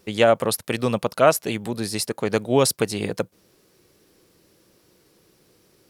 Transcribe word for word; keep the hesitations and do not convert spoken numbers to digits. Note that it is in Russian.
Я просто приду на подкаст и буду здесь такой: да господи, это